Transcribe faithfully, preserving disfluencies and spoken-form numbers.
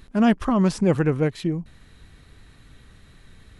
and I promise never to vex you.